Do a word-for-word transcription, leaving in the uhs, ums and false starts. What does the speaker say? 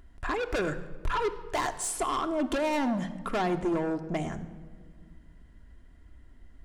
"Piper, pipe that song again!" cried the old man.